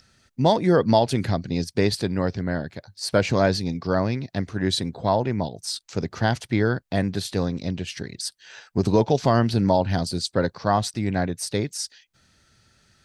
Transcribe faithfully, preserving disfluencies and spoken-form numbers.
Malt Europe Malting Company is based in North America, specializing in growing and producing quality malts for the craft beer and distilling industries, with local farms and malt houses spread across the United States.